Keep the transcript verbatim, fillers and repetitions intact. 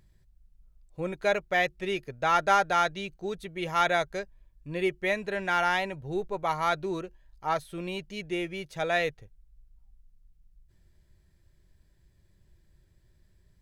हुनकर पैतृक दादा दादी कूच बिहारक नृपेन्द्र नारायण भूप बहादुर आ सुनीति देवी छलथि।